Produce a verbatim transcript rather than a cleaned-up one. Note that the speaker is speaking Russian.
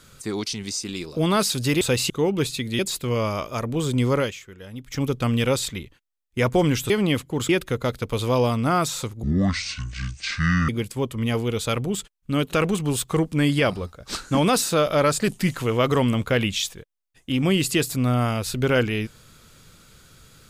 очень веселило. У нас в деревне в Соседской области, где детство, арбузы не выращивали, они почему-то там не росли. Я помню, что в деревне в Курске детка как-то позвала нас в гости детей. И говорит, вот у меня вырос арбуз, но этот арбуз был с крупное яблоко. Но у нас росли тыквы в огромном количестве. И мы, естественно, собирали